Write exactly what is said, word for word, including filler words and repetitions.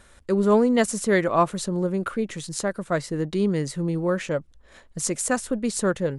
It was only necessary to offer some living creatures in sacrifice to the demons whom he worshipped, and success would be certain.